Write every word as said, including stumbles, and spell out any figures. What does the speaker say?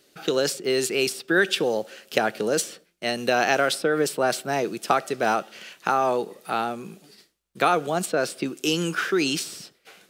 calculus is a spiritual calculus. And uh, at our service last night, we talked about how um, God wants us to increase